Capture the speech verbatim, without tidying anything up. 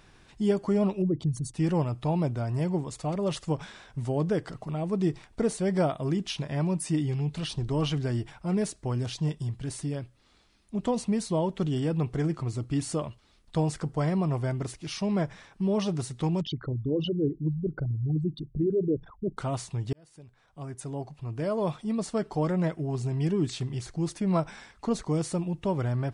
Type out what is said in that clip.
Iako je on uvek insistirao na tome da njegovo stvaralaštvo vode, kako navodi, pre svega lične emocije i unutrašnji doživljaji, a ne spoljašnje impresije. U tom smislu autor je jednom prilikom zapisao: tonska poema Novembarske šume može da se tumači kao doživljaj uzburkane muzike prirode u kasnu jesen, ali celokupno delo ima svoje korene u uznemirujućim iskustvima kroz koje sam u to vreme